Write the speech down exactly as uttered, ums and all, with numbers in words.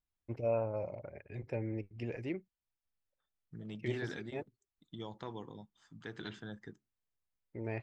انت انت من الجيل القديم، من جيل الجيل القديم. التسعينات. يعتبر اه في بداية الألفينات كده.